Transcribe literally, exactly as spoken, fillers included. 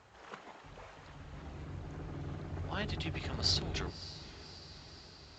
Why did you become a soldier?